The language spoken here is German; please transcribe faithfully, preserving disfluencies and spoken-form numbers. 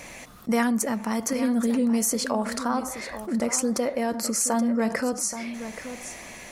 Während er weiterhin regelmäßig auftrat, wechselte er zu Sun Records.